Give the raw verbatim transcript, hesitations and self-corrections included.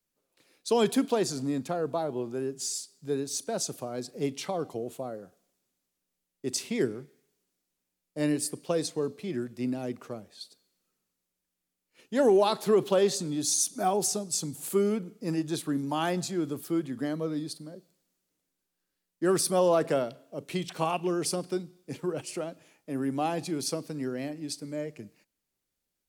There's only two places in the entire Bible that it's that it specifies a charcoal fire. It's here, and it's the place where Peter denied Christ. You ever walk through a place and you smell some, some food, and it just reminds you of the food your grandmother used to make? You ever smell like a, a peach cobbler or something in a restaurant, and it reminds you of something your aunt used to make? And